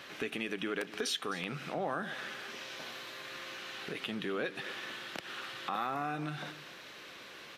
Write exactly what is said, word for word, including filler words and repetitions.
they can either do it at this screen or they can do it on